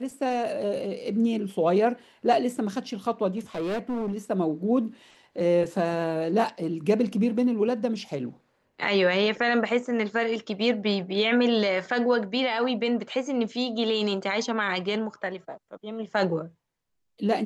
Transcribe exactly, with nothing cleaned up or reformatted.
لسه آه، ابني الصغير لا لسه ما خدش الخطوه دي في حياته ولسه موجود. آه، فلا الجاب الكبير بين الولاد ده مش حلو. ايوه، هي فعلا بحس ان الفرق الكبير بي بيعمل فجوة كبيرة قوي، بين بتحس ان في جيلين انت عايشة مع اجيال مختلفة، فبيعمل فجوة. لا